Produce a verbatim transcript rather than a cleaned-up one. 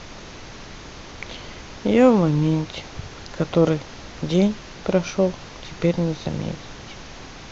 Я в моменте, который день прошел теперь не заметить.